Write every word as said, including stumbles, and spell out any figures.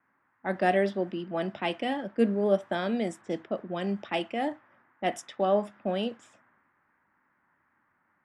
Our gutters will be one pica. A good rule of thumb is to put one pica, that's twelve points,